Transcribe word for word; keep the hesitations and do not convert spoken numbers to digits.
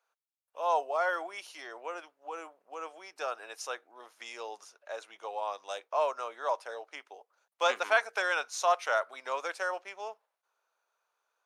oh, why are we here? What did what did, what have we done? And it's like revealed as we go on, like, oh no, you're all terrible people. But mm-hmm. the fact that they're in a saw trap, we know they're terrible people.